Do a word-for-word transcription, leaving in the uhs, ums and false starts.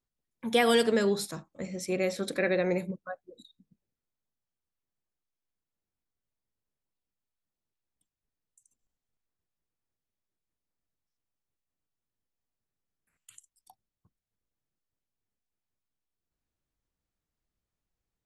que hago lo que me gusta. Es decir, eso creo que también es muy valioso.